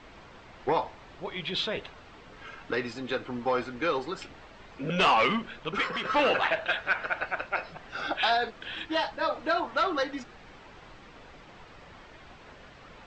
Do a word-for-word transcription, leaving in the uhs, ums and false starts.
What? What you just said. Ladies and gentlemen, boys and girls, listen. No, the bit before that. um, yeah, no, no, no, ladies.